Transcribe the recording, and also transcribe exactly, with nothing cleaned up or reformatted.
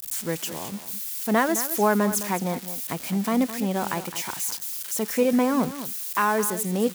ritual. When I was four months pregnant, I couldn't find a prenatal I could trust, so I created my own. Ours is made